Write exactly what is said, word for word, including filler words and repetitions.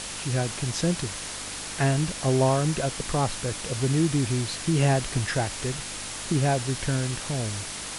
she had consented, and, alarmed at the prospect of the new duties he had contracted, he had returned home.